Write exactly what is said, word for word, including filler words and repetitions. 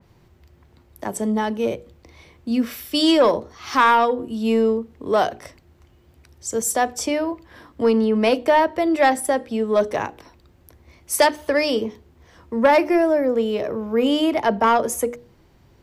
That's a nugget. You feel how you look. So step two, when you make up and dress up, you look up. Step three, regularly read about success.